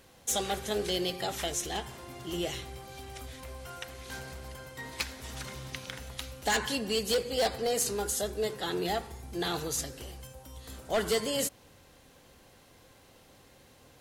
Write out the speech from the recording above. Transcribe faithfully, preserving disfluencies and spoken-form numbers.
समर्थन देने का फैसला लिया है, ताकि बीजेपी अपने इस मकसद में कामयाब ना हो सके। और यदि